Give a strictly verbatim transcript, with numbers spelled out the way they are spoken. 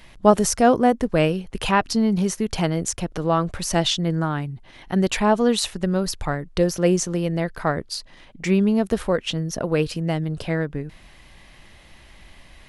While the scout led the way, the captain and his lieutenants kept the long procession in line, and the travelers for the most part dozed lazily in their carts, dreaming of the fortunes awaiting them in Caribou.